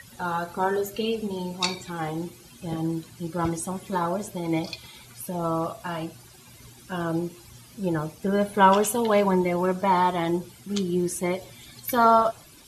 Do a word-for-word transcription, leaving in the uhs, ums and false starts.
uh, Carlos gave me one time, and he brought me some flowers in it. So I, um, you know, threw the flowers away when they were bad and reuse it. So